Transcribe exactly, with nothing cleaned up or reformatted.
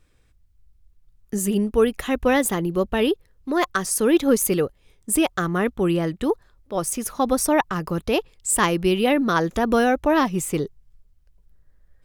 জিন পৰীক্ষাৰ পৰা জানিব পাৰি মই আচৰিত হৈছিলো যে আমাৰ পৰিয়ালটো পঁচিছ শ বছৰ আগতে ছাইবেৰিয়াৰ মাল্টা বয়ৰ পৰা আহিছিল।